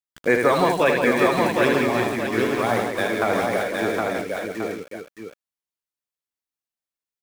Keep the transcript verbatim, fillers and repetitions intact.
It's almost like it's almost like you want to do it right. That's how you got to do it.